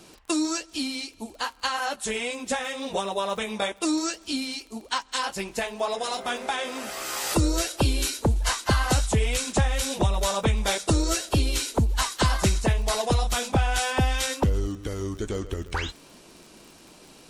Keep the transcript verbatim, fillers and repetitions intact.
Ooh ee ooh ah ah, ting tang, walla walla bang bang. Ooh ee ooh ah ah, ting tang, walla walla bang bang. Ooh ee ooh ah ah, ting tang, walla walla bang bang. Ooh ee ooh ah ah, ting tang, walla walla bang bang. Do do do do do do.